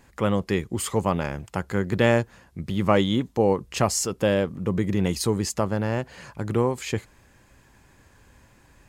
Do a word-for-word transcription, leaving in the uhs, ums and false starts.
klenoty uschované. Tak kde bývají po čas té doby, kdy nejsou vystavené a kdo všech